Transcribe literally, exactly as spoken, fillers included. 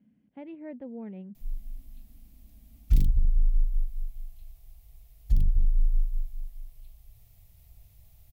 Hetty heard the warning.